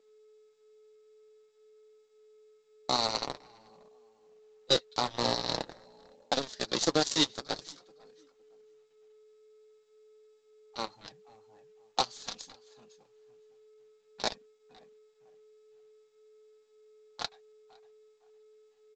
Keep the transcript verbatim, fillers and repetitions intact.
あー、え、あのー、あれですけど、忙しいとかですか？あ、はい。あ、そうです。はい。はい。